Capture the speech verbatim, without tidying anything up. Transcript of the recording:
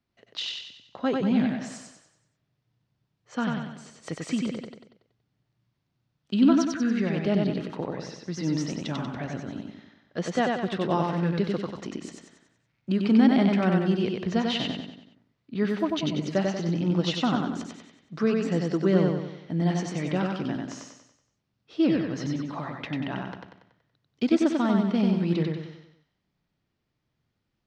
Shh, quite near us. Silence succeeded. You must prove your identity, of course, resumed Saint John presently, a step which will offer no difficulties. You can then enter on immediate possession. Your fortune is vested in English funds. Briggs has the will and the necessary documents. Here was a new card turned up. It is a fine thing, reader,